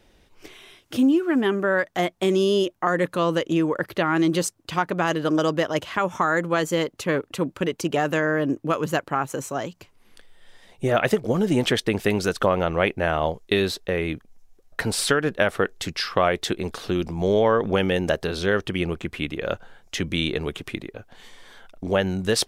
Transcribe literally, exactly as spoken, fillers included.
Can you remember uh, any article that you worked on and just talk about it a little bit? Like, how hard was it to, to put it together, and what was that process like? Yeah, I think one of the interesting things that's going on right now is a concerted effort to try to include more women that deserve to be in Wikipedia to be in Wikipedia. When this